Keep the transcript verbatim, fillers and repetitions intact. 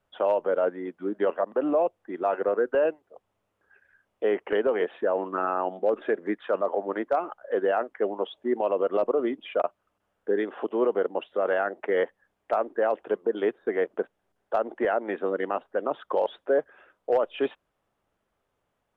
opera di Duilio Campellotti, l'Agro Redento, e credo che sia una, un buon servizio alla comunità ed è anche uno stimolo per la provincia per il futuro, per mostrare anche tante altre bellezze che per tanti anni sono rimaste nascoste o accessibili